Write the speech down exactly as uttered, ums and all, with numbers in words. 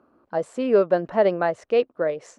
I see you have been petting my scapegrace.